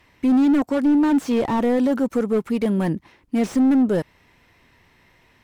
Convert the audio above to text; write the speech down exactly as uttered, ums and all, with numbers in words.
बिनि नखरनि मानसि आरो लोगोफोरबो फैदोंमोन, नेर्सोनमोनबो।